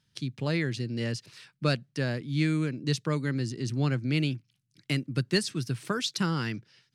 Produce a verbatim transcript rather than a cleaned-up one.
key players in this. But uh, you and this program is is one of many. And but this was the first time